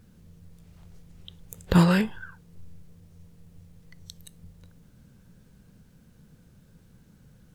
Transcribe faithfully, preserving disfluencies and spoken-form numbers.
Darling?